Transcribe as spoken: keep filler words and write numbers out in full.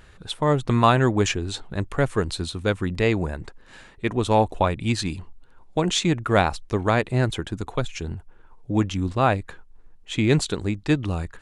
As far as the minor wishes and preferences of every day went, it was all quite easy. Once she had grasped the right answer to the question, "Would you like?" she instantly did like.